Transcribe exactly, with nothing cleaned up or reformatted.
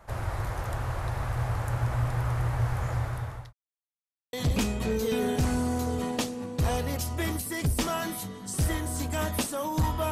And it's been six months since he got sober.